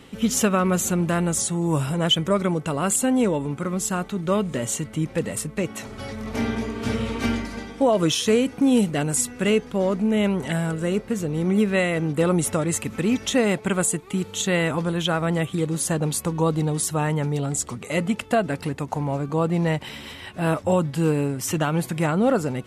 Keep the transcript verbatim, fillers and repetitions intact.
Kić sa vama sam danas u našem programu Talasanje u ovom prvom satu do deset i pedeset pet. U ovoj šetnji danas pre podne lepe, zanimljive, delom istorijske priče. Prva se tiče obeležavanja hiljadu sedamsto godina usvajanja Milanskog edikta, dakle tokom ove godine od sedamnaestog januara za nek